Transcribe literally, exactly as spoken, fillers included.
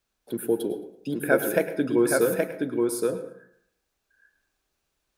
Im Foto die perfekte Größe, perfekte Größe